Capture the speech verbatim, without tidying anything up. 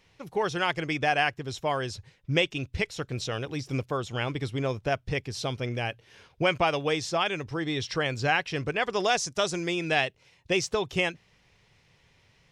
Of course, they're not going to be that active as far as making picks are concerned, at least in the first round, because we know that that pick is something that went by the wayside in a previous transaction. But nevertheless, it doesn't mean that they still can't